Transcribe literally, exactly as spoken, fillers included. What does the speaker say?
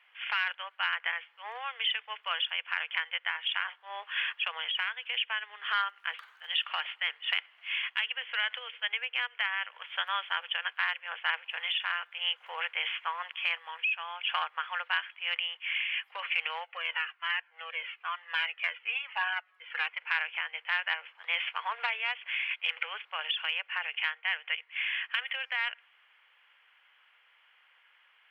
فردا بعد از ظهر میشه گفت بارش‌های پراکنده در شرق و شمال شرق کشورمون هم از دیدنش کاسته میشه. اگه به صورت استانی بگم در استان آذربایجان غربی، آذربایجان شرقی، کردستان، کرمانشاه، چهارمحال و بختیاری، کوهگیلو، بویراحمد، نورستان مرکزی و به صورت پراکنده تر در استان اصفهان و یزد امروز بارش‌های پراکنده رو داریم. همینطور در